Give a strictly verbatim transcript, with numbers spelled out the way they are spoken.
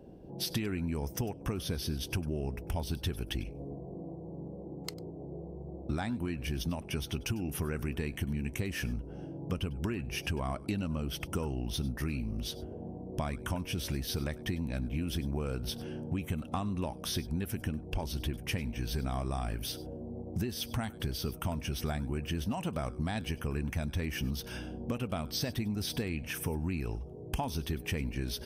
steering your thought processes toward positivity. Language is not just a tool for everyday communication, but a bridge to our innermost goals and dreams. By consciously selecting and using words, we can unlock significant positive changes in our lives. This practice of conscious language is not about magical incantations, but about setting the stage for real, positive changes